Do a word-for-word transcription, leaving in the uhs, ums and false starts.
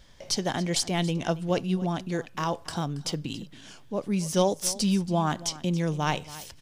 to the understanding of what you want your outcome to be. What results do you want in your life?